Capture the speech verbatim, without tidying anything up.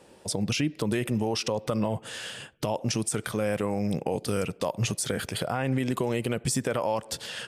also unterschreibt und irgendwo steht dann noch Datenschutzerklärung oder datenschutzrechtliche Einwilligung, irgendetwas in dieser Art,